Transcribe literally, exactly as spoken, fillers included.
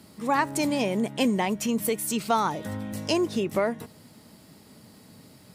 Grafton Inn in nineteen sixty-five. Innkeeper